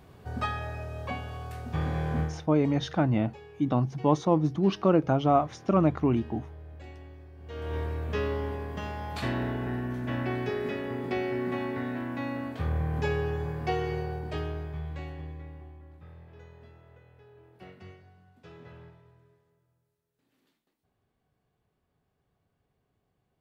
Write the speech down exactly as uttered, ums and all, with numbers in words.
swoje mieszkanie, idąc boso wzdłuż korytarza w stronę królików.